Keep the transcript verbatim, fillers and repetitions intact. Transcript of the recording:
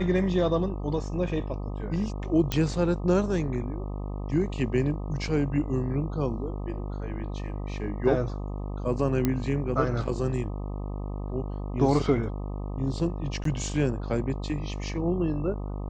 giremeyeceği adamın odasında şey patlatıyor. İlk o cesaret nereden geliyor? Diyor ki benim üç ay bir ömrüm kaldı. Benim kaybedeceğim bir şey yok. Evet. Kazanabileceğim kadar Aynen. kazanayım. O insan, Doğru söylüyor. İnsanın içgüdüsü yani. Kaybedeceği hiçbir şey olmayınca